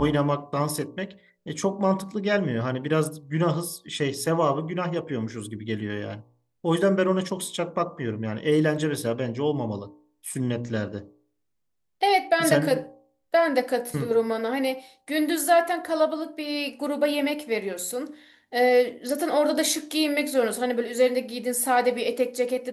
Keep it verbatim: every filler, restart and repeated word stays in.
oynamak, dans etmek e, çok mantıklı gelmiyor. Hani biraz günahız şey sevabı günah yapıyormuşuz gibi geliyor yani. O yüzden ben ona çok sıcak bakmıyorum yani. Eğlence mesela bence olmamalı sünnetlerde. Evet ben de kat Sen ben de hı, katılıyorum ona. Hani gündüz zaten kalabalık bir gruba yemek veriyorsun. Ee, zaten orada da şık giyinmek zorundasın. Hani böyle üzerinde giydiğin sade bir etek ceketle